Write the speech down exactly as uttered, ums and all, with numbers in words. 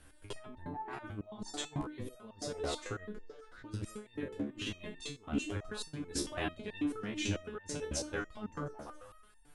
The captain, having lost forty fellows of his troop, was afraid of diminishing it too much by pursuing this plan to get information of the residents of their plunder.